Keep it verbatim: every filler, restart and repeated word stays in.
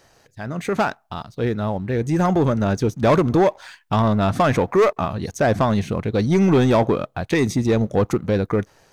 才能吃饭啊。所以呢，我们这个鸡汤部分呢就聊这么多，然后呢放一首歌啊，也再放一首这个英伦摇滚啊。这一期节目我准备的歌